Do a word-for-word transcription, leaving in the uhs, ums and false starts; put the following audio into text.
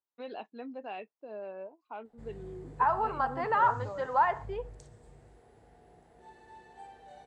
من الافلام بتاعت حرب اول ما الاتنين طلع مش والتلات دول. دلوقتي